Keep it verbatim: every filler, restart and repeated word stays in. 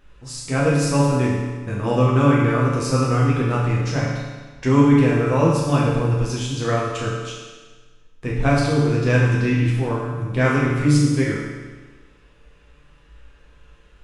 gathered itself anew, and although knowing now that the southern army could not be entrapped, drove again with all its might upon the positions around the church. They passed over the dead of the day before, and gathered increasing vigor.